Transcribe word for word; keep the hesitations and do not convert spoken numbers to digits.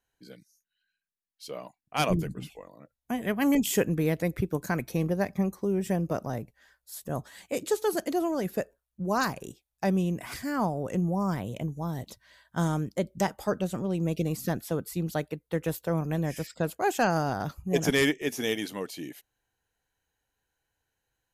season. So I don't think we're spoiling it. I, I mean, it shouldn't be. I think people kind of came to that conclusion, but like, still, it just doesn't. It doesn't really fit. Why? I mean, how and why and what? Um, it, that part doesn't really make any sense. So it seems like it, they're just throwing it in there just because Russia. It's know. an it's an eighties motif.